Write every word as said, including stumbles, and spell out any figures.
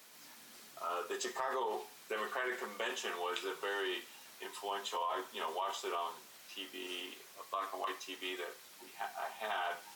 Uh, the Chicago Democratic Convention was a very influential. I, you know, watched it on T V, a black and white T V that we ha- I had.